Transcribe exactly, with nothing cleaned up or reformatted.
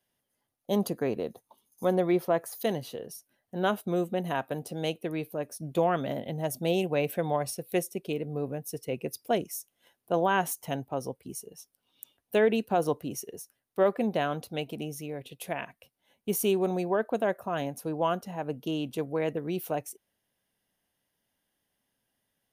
Integrated. When the reflex finishes, enough movement happened to make the reflex dormant and has made way for more sophisticated movements to take its place. The last ten puzzle pieces. thirty puzzle pieces, broken down to make it easier to track. You see, when we work with our clients, we want to have a gauge of where the reflex